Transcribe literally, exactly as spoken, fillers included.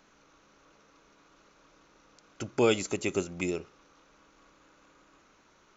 тупая дискотека сбер